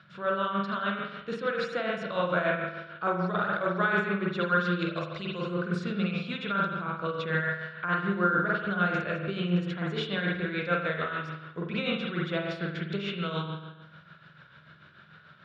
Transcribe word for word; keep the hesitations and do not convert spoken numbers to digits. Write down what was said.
for a long time. The sort of sense of um, a, a rising majority of people who were consuming a huge amount of pop culture and who were recognised as being in this transitionary period of their lives were beginning to reject sort of traditional